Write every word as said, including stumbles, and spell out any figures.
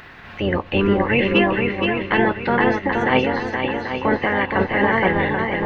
Tío Amy Rayfield anotó dos ensayos contra la campana del mundo.